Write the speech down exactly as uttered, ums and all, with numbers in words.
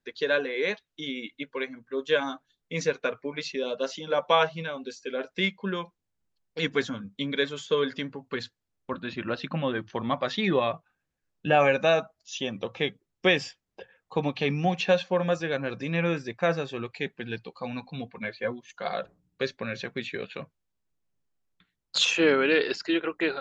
gente quiera leer y, y, por ejemplo, ya insertar publicidad así en la página donde esté el artículo y pues son ingresos todo el tiempo, pues, por decirlo así, como de forma pasiva. La verdad, siento que, pues, como que hay muchas formas de ganar dinero desde casa, solo que pues le toca a uno como ponerse a buscar, pues ponerse juicioso. Chévere, es que yo creo que